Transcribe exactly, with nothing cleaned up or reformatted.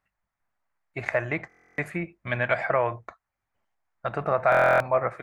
يخليك تفي من الإحراج. هتضغط على مرة في